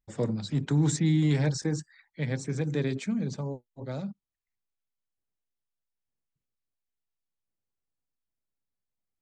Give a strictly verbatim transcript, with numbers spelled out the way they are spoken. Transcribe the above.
formas. ¿Y tú sí ejerces, ejerces el derecho? ¿Eres abogada?